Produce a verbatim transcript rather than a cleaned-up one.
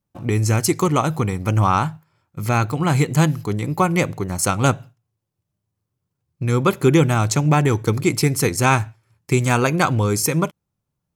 đến giá trị cốt lõi của nền văn hóa và cũng là hiện thân của những quan niệm của nhà sáng lập. Nếu bất cứ điều nào trong ba điều cấm kỵ trên xảy ra, thì nhà lãnh đạo mới sẽ mất